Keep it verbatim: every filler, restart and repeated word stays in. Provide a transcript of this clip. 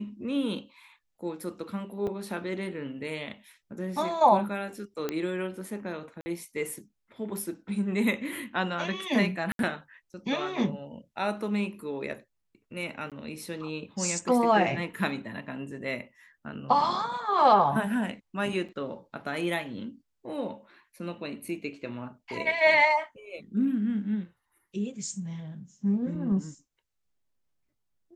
にこうちょっと韓国語喋れるんで、私これからちょっといろいろと世界を旅してすほぼすっぴんであの歩きたいから、うん、ちょっとあの、うん、アートメイクをやねあの一緒に翻訳してくれないかみたいな感じで、あのあはいはい、眉とあとアイラインをその子についてきてもらって、うんうんうん、いいですね。うん、うん